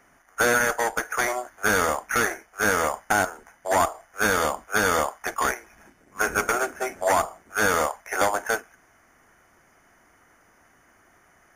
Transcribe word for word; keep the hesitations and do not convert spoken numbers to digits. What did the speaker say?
Variable between zero, three, zero and one, zero, zero degrees. Visibility one, zero kilometers.